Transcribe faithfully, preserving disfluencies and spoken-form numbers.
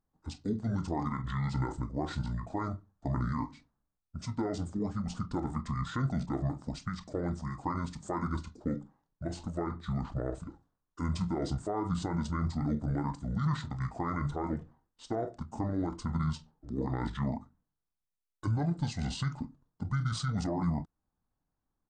has openly targeted Jews and ethnic Russians in Ukraine for many years. In two thousand four, he was kicked out of Viktor Yushchenko's government for a speech calling for Ukrainians to fight against a, quote, Muscovite Jewish mafia. And in two thousand five, he signed his name to an open letter to the leadership of Ukraine entitled, Stop the Criminal Activities of Organized Jewry. And none of this was a secret. The B B C was already